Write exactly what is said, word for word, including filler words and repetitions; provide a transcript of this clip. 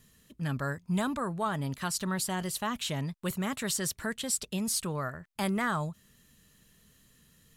Number, number one in customer satisfaction with mattresses purchased in-store. And now,